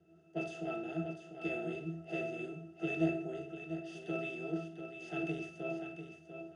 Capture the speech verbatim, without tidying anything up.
Botswana, Gewyn, Heddiw, Blaenebwy, Storïwr, Llangeitho, Llangeitho.